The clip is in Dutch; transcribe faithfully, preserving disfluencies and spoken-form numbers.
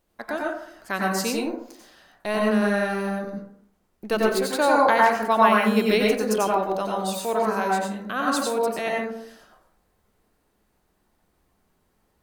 We gaan het zien. En uh, dat, dat is ook zo. Eigenlijk kwam hij hier beter de trap op dan ons vorige huis in Amersfoort. En